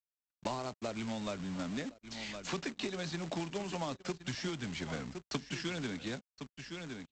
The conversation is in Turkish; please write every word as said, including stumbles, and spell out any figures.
Baharatlar, limonlar bilmem ne. Limonlar, fıtık kelimesini kurduğum zaman tıp düşüyor demiş efendim. Tıp düşüyor ne demek ya? Tıp düşüyor ne demek?